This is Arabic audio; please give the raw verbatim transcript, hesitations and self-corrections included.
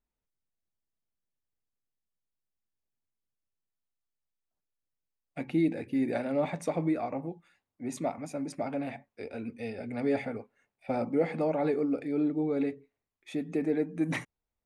أكيد، أكيد. يعني أنا واحد صاحبي أعرفه بيسمع مثلًا بيسمع أغاني ح ال آآ أجنبية حلوة، فبيروح يدوّر عليه يقول له يقول لجوجل إيه